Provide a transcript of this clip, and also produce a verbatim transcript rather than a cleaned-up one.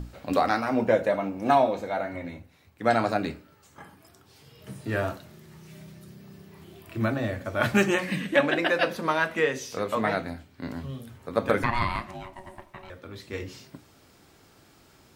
untuk anak-anak muda zaman now sekarang ini. Gimana Mas Andi? Ya gimana ya katanya? Yang penting tetap semangat guys. Tetap semangat okay. ya. Hmm. Tetap bergerak. Ya terus guys.